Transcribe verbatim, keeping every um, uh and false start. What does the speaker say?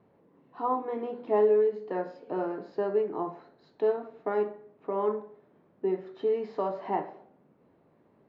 how many calories does a serving of Stir Fried Prawn with Chili Sauce have